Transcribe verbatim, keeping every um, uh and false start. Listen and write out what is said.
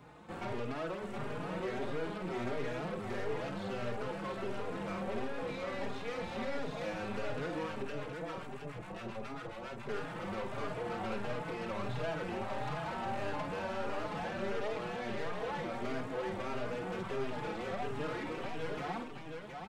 Leonardo, here's a Nina, yeah, okay, that's uh, Bill Foster's old company. Yes, yes, yes. And uh, they're going to, they're going to, and Leonardo left her from Bill Foster. They're going to dedicate on Saturday. And uh, Saturday, nine forty-five, I think, the students going to get to Terry.